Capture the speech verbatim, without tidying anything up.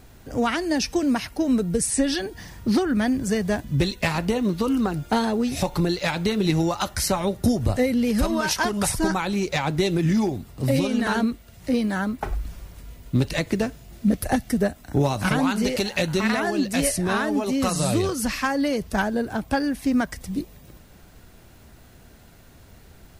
وعندنا شكون محكوم بالسجن ظلما زاد بالإعدام ظلما. آه وي. حكم الإعدام اللي هو أقصى عقوبة اللي هو شكون أقصى... محكوم عليه إعدام اليوم ظلما. اي نعم اي نعم. متأكدة؟ متأكدة. واضح. وعندك الأدلة عندي والأسماء عندي والقضايا. عندي زوز حالات على الأقل في مكتبي.